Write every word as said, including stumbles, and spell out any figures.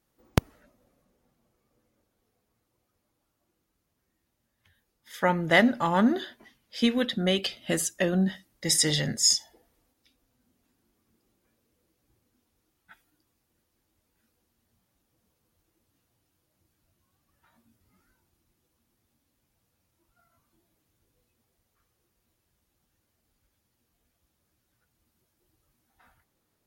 From then on, he would make his own decisions.